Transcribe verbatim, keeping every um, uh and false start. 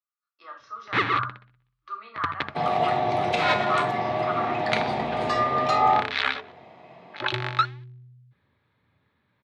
I el seu germà domina ara